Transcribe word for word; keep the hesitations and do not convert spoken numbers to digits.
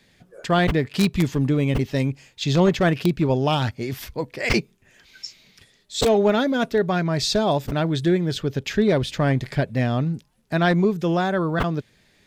trying to keep you from doing anything. She's only trying to keep you alive, okay? So when I'm out there by myself, and I was doing this with a tree I was trying to cut down, and I moved the ladder around the